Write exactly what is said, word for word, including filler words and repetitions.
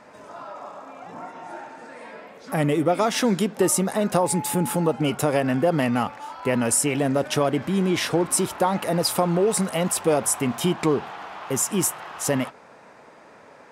Eine Überraschung gibt es im eintausendfünfhundert Meter Rennen der Männer. Der Neuseeländer Jordi Beamish holt sich dank eines famosen Endspurts den Titel. Es ist seine